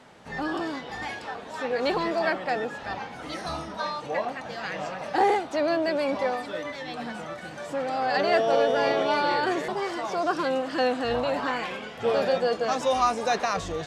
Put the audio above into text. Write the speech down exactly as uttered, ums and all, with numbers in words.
すごい、日本語学科ですか？日本語学科ではある。え、自分で勉強。すごい、ありがとうございます。说得很很很厉害。对对对对。他说他是在大学